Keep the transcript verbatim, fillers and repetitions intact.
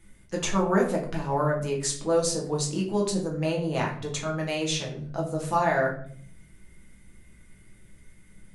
The terrific power of the explosive was equal to the maniac determination of the fire.